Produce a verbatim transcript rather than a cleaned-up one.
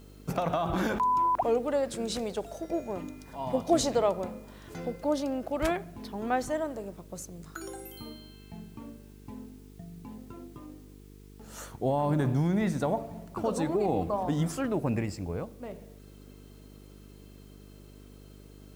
사람. 얼굴의 중심이죠. 코 부분. 아, 벚꽃이더라고요. 벚꽃인 코를 정말 세련되게 바꿨습니다. 와, 근데 눈이 진짜 확 커지고 입술도 건드리신 거예요? 네.